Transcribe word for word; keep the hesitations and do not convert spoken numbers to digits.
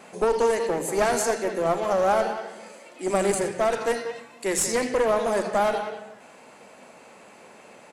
voto de confianza que te vamos a dar y manifestarte que siempre vamos a estar